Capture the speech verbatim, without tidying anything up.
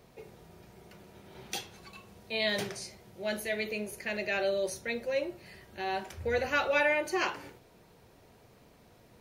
And once everything's kind of got a little sprinkling, uh, pour the hot water on top.